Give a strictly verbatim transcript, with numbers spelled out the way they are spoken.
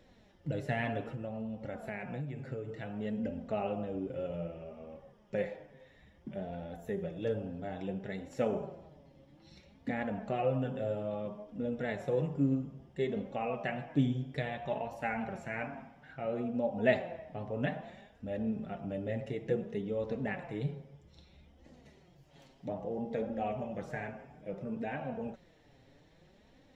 đời xa được không trà xa nó dương khơi tham miên đầm coនៅvề xây vật lưng và lưng trái sâu ca đầm co lưng trái sâu cứ cái đầm co tăng pi ca co sang trà xa hơi một lệ bằng vốn đấy mình mình mình khi tụm thì vô tụm đại tí bằng vốn tụm đó không trà xa ở phần đá bằng